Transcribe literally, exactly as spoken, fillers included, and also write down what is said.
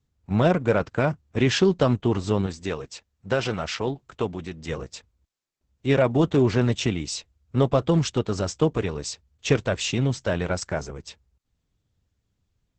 Мэр городка решил там тур-зону сделать, даже нашел, кто будет делать. И работы уже начались, но потом что-то застопорилось, чертовщину стали рассказывать.